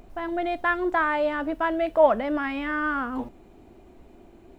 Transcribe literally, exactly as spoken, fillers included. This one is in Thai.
แป้งไม่ได้ตั้งใจอ่ะพี่ปั้นไม่โกรธได้ไหมอ่ะ